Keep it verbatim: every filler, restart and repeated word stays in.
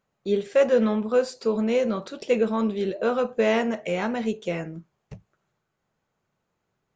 Il fait de nombreuses tournées dans toutes les grandes villes européennes et américaines.